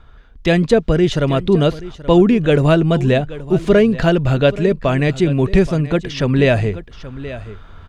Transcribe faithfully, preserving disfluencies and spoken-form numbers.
त्यांच्या परिश्रमातूनच पौडी गढवाल मधल्या उफरैंखाल भागातले पाण्याचे मोठे संकट शमले आहे.